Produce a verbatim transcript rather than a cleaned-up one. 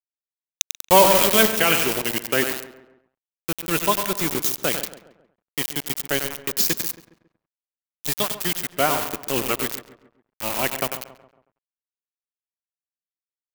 Well, I'm going to challenge you on one of your debates. The responsibility of the state is to defend its citizens. It's not duty bound to tell them everything. Uh, I come